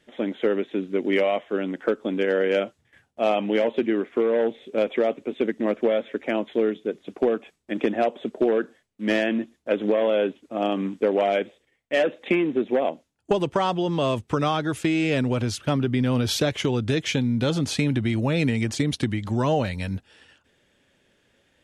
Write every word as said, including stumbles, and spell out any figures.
counseling services that we offer in the Kirkland area. Um, we also do referrals uh, throughout the Pacific Northwest for counselors that support and can help support men as well as um, their wives, as teens as well. Well, the problem of pornography and what has come to be known as sexual addiction doesn't seem to be waning. It seems to be growing. And